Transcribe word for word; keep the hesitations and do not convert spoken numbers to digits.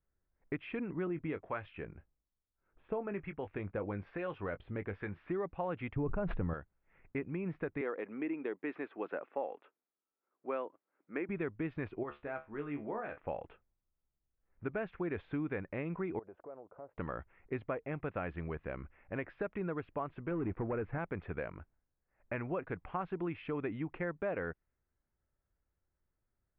It shouldn't really be a question. So many people think that when sales reps make a sincere apology to a customer, it means that they are admitting their business was at fault. Well, maybe their business or staff really were at fault. The best way to soothe an angry or disgruntled customer is by empathizing with them and accepting the responsibility for what has happened to them. And what could possibly show that you care better